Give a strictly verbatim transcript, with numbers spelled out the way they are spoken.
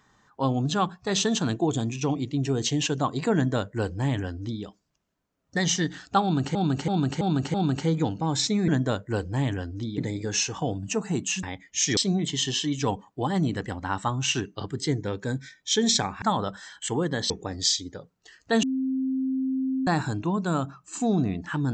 呃，我们知道在生产的过程之中，一定就会牵涉到一个人的忍耐能力哦。但是当我们可以我们可以我们可以我们可以我们可以拥抱幸运人的忍耐能力的一个时候，我们就可以知道是幸运其实是一种我爱你的表达方式，而不见得跟生小孩到的所谓的有关系的。但是在很多的妇女她们